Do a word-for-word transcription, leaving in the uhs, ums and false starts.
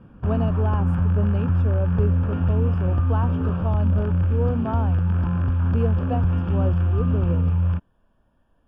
When at last the nature of his proposal flashed upon her pure mind, the effect was withering.